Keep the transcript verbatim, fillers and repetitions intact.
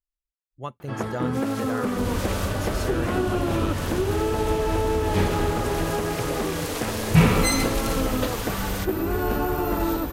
want things done that aren't necessary.